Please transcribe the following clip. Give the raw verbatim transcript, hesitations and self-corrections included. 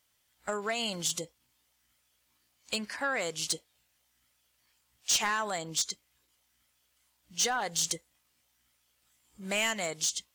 arranged, encouraged, challenged, judged, managed,